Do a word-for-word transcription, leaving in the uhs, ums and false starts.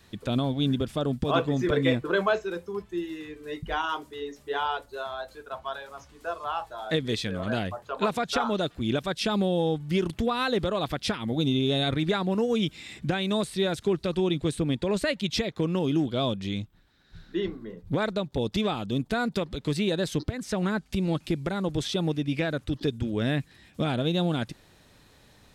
no? Quindi per fare un po' Oggi di compagnia. Sì, perché dovremmo essere tutti nei campi, in spiaggia, eccetera, a fare una schitarrata. E invece no, dai. Facciamo la facciamo da qui, la facciamo virtuale, però la facciamo, quindi arriviamo noi dai nostri ascoltatori in questo momento. Lo sai chi c'è con noi, Luca, oggi? Dimmi. Guarda un po', ti vado intanto così, adesso pensa un attimo a che brano possiamo dedicare a tutte e due, eh? Guarda, vediamo un attimo.